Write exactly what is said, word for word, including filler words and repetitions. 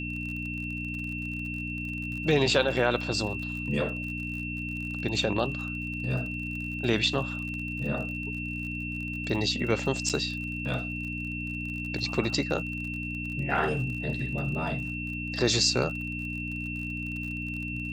Bin ich eine reale Person? Ja. Bin ich ein Mann? Ja. Lebe ich noch? Ja. Bin ich über fünfzig? Ja. Bin ich Politiker? Nein, endlich mal nein. Regisseur?